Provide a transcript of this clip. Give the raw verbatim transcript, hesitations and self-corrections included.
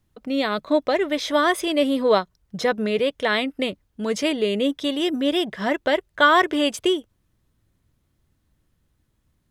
अपनी आँखों पर विश्वास ही नहीं हुआ जब मेरे क्लाइंट ने मुझे लेने के लिए मेरे घर पर कार भेज दी।